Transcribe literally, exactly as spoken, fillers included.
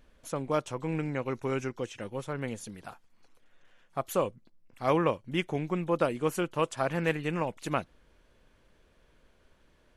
성과 적응 능력을 보여줄 것이라고 설명했습니다. 앞서 아울러 미 공군보다 이것을 더 잘 해낼 리는 없지만